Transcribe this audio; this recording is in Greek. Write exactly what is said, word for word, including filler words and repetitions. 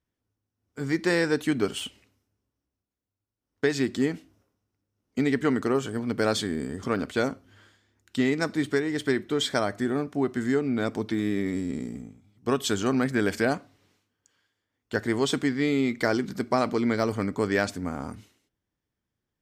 δείτε The Tudors. Παίζει εκεί. Είναι και πιο μικρός, έχουν περάσει χρόνια πια. Και είναι από τις περίεργες περιπτώσεις χαρακτήρων που επιβιώνουν από την πρώτη σεζόν μέχρι την τελευταία. Και ακριβώς επειδή καλύπτεται πάρα πολύ μεγάλο χρονικό διάστημα